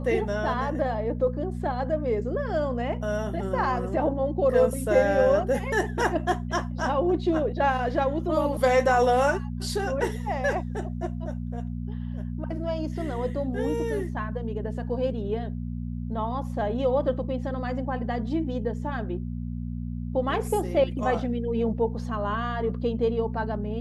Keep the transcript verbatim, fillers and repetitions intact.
cansada, né? Eu tô cansada mesmo. Não, né? Você uhum. sabe, se arrumar um coroa do interior, né? já, útil, já, já usa o velho da lancha. Pois é. Mas não é isso, não. Eu tô muito cansada, amiga, dessa correria. Nossa, e outra, eu tô pensando mais em qualidade de vida, sabe? Por mais eu que eu sei, sei que Ó. vai diminuir um pouco o salário, porque interior paga menos,